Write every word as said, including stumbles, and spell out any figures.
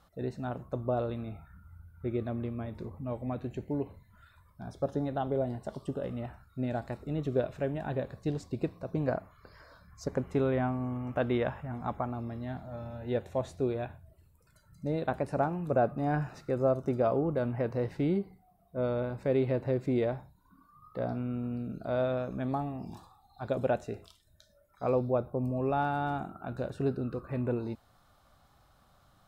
Jadi senar tebal ini B G enam puluh lima itu nol koma tujuh puluh. Nah seperti ini tampilannya, cakep juga ini ya. Ini raket, ini juga framenya agak kecil sedikit, tapi nggak sekecil yang tadi ya, yang apa namanya uh, Yet Force dua ya. Ini raket serang beratnya sekitar tiga U dan head heavy, uh, very head heavy ya. Dan uh, memang agak berat sih. Kalau buat pemula agak sulit untuk handle ini.